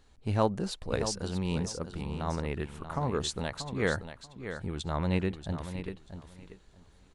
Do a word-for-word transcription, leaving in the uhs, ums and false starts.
He held this place as a means of being nominated for Congress the next year. He was nominated and defeated.